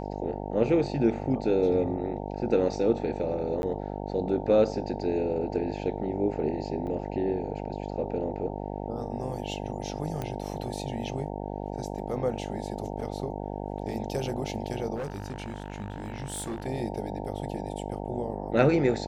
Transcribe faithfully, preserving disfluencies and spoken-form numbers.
Trop bien. Un jeu aussi de foot, euh, tu sais, t'avais un scénario, tu fallait faire euh, vraiment une sorte de passe, et t'étais, euh, t'avais chaque niveau, fallait essayer de marquer, euh, je sais pas si tu te rappelles un peu. Ah non, et je, je voyais un jeu de foot aussi, je y jouais. Ça c'était pas mal, tu choisissais ton perso. T'avais une cage à gauche et une cage à droite, et tu sais, tu, tu devais juste sauter et t'avais des persos qui avaient des super pouvoirs. Genre. Ah oui, mais aussi,